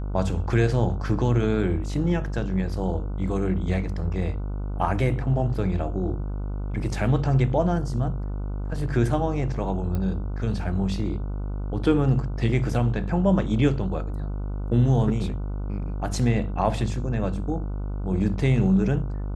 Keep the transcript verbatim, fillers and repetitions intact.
맞아. 그래서 그거를 심리학자 중에서 이거를 이야기했던 게 악의 평범성이라고, 이렇게 잘못한 게 뻔하지만 사실 그 상황에 들어가 보면은 그런 잘못이 어쩌면 그- 되게 그 사람한테 평범한 일이었던 거야, 그냥. 그치. 공무원이 음, 아침에 아홉 시에 출근해가지고 뭐 유태인 오늘은